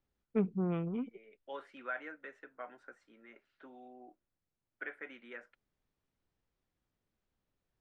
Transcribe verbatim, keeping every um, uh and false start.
Ujú. Eh, o si varias veces vamos a cine, ¿tú preferirías